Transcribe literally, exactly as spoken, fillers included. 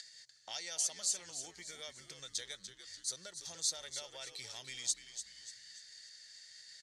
ఆయా సమస్యలను ఓపికగా వింటున్న జగన్ సందర్భానుసారంగా వారికి హామీలు ఇస్తారు.